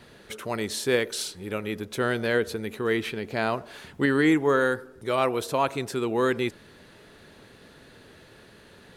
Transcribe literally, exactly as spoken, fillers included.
twenty-six, you don't need to turn there, it's in the creation account. We read where God was talking to the Word, and he